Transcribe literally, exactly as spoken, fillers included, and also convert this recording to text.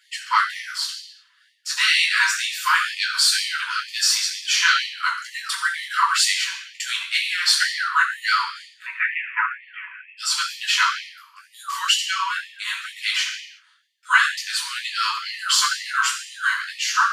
Future podcast. Today, as the final episode of this season of the show, I'm going to bring you a conversation between A I speaker Rodrigo and Elizabeth Michelle, workforce development and vocation. Brent is one of the Elevate Your Summer University program instructors.